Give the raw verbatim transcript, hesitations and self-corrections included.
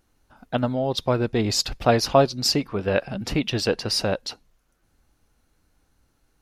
Enamored by the beast, plays hide-and-seek with it and teaches it to sit.